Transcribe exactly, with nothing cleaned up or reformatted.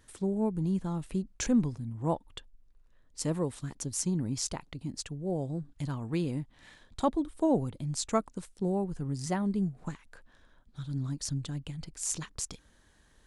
floor beneath our feet trembled and rocked. Several flats of scenery stacked against a wall at our rear toppled forward and struck the floor with a resounding whack, not unlike some gigantic slapstick.